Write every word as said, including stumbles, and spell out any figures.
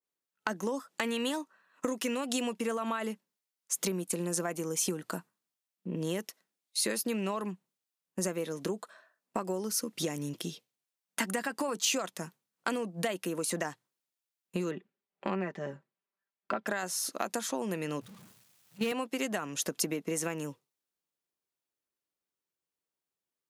Оглох, онемел, руки-ноги ему переломали? Стремительно заводилась Юлька. Нет, все с ним норм, заверил друг, по голосу пьяненький. Тогда какого черта? А ну, дай-ка его сюда. Юль, он это... как раз отошел на минуту. Я ему передам, чтоб тебе перезвонил.